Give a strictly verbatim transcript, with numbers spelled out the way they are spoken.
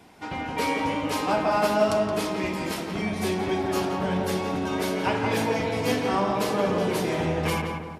My father was making music with your friends. I can't wait to get on the road again.